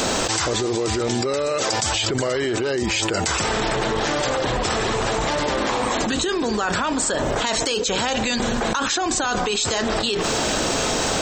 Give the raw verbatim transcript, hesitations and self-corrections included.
Azerbaycan'da ictimai rəy işləmir. Bütün bunlar hamısı həftə içi hər gün axşam saat beşdən yedi.